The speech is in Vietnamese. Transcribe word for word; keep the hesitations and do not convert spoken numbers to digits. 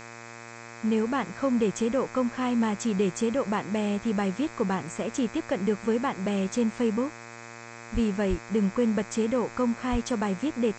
Nếu bạn không để chế độ công khai mà chỉ để chế độ bạn bè thì bài viết của bạn sẽ chỉ tiếp cận được với bạn bè trên Facebook. Vì vậy, đừng quên bật chế độ công khai cho bài viết để